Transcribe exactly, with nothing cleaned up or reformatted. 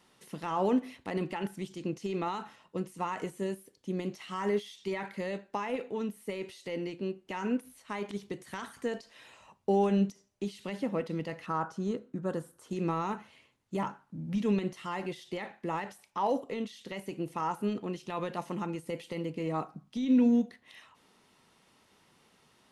Frauen bei einem ganz wichtigen Thema. Und zwar ist es die mentale Stärke bei uns Selbstständigen ganzheitlich betrachtet. Und ich spreche heute mit der Kathi über das Thema, ja, wie du mental gestärkt bleibst, auch in stressigen Phasen. Und ich glaube, davon haben wir Selbstständige ja genug.